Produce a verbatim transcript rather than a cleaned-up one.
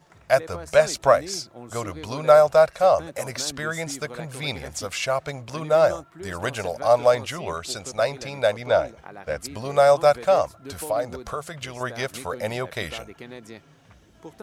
At the best price, go to Blue Nile dot com and experience the convenience of shopping Blue Nile, the original online jeweler since nineteen ninety-nine. That's Blue Nile dot com to find the perfect jewelry gift for any occasion.